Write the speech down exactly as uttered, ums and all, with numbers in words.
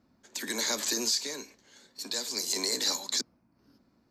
They're going to have thin skin. And definitely you need help.